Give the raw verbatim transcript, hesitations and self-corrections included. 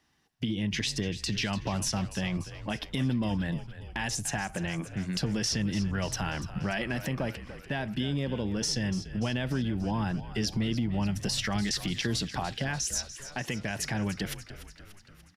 be interested to jump on something like in the moment as it's happening, mm-hmm. to listen in real time, right? And I think like that being able to listen whenever you want is maybe one of the strongest features of podcasts. I think that's kind of what different